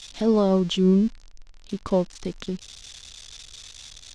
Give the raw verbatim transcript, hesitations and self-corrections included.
"Hello, June," he called thickly.